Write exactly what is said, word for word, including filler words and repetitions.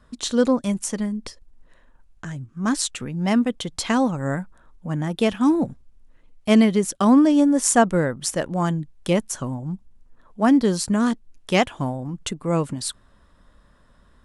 each little incident. I must remember to tell her when I get home. And it is only in the suburbs that one gets home. One does not get home to Grosvenor Square.